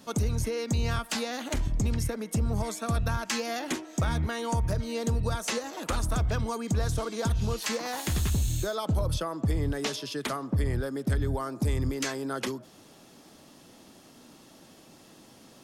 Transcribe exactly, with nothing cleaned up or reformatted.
Things say me a fear. Nim say me team house or that yeah. Bad man open me and him go yeah. Rasta them where we bless over the atmosphere. Girl a pop champagne, I yes she shit champagne. Let me tell you one thing, me na in a joke.